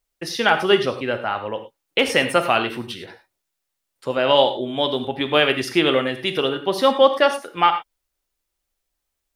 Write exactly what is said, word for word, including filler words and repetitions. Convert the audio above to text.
Ossessionato dai giochi da tavolo e senza farli fuggire. Troverò un modo un po' più breve di scriverlo nel titolo del prossimo podcast, ma